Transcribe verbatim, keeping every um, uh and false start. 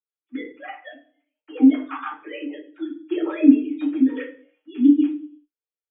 എന്റെ heart rate കൃത്യമായി നിരീക്ഷിക്കുന്നുണ്ട്. എനിക്ക്